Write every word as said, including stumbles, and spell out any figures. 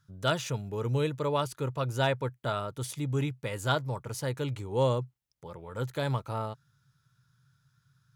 एकदां शंबर मैल प्रवास करपाक जाय पडटा तसली बरी पेजाद मोटारसायकल घेवप परवडत काय म्हाका?